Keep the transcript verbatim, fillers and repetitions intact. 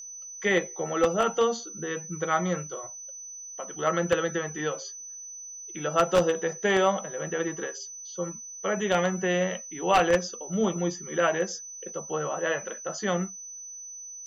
que como los datos de entrenamiento, particularmente el veinte veintidós, y los datos de testeo, el veinte veintitrés, son prácticamente iguales o muy muy similares, esto puede variar entre estación,